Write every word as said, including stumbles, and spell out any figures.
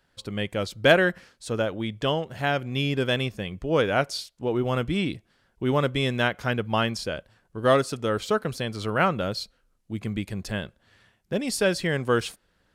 to make us better so that we don't have need of anything. Boy, that's what we want to be. We want to be in that kind of mindset. Regardless of the circumstances around us, we can be content. Then he says here in verse